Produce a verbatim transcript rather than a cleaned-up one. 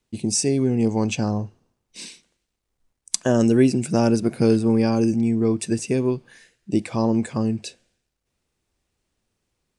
you can see we only have one channel. And the reason for that is because when we added a new row to the table, the column count